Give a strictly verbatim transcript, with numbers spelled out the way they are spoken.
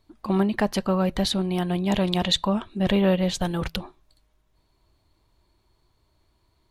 Komunikatzeko gaitasunean oinarri-oinarrizkoa berriro ere ez da neurtu.